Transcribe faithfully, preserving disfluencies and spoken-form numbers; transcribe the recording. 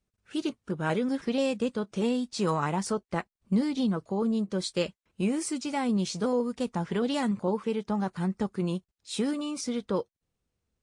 フィリップ・バルグフレーデと定位置を争ったヌーリの後任として、ユース時代に指導を受けたフロリアン・コーフェルトが監督に就任すると、